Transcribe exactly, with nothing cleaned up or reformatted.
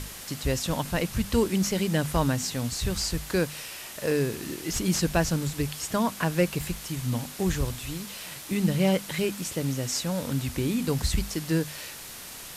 situation, enfin, est plutôt une série d'informations sur ce que euh, il se passe en Ouzbékistan, avec effectivement aujourd'hui une ré- réislamisation du pays, donc suite de